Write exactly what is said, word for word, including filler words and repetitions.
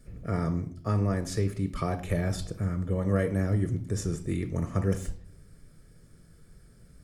um, online safety podcast um, going right now. You've, this is the one hundredth